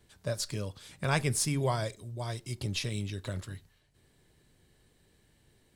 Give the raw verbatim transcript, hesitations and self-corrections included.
that skill. And I can see why, why it can change your country.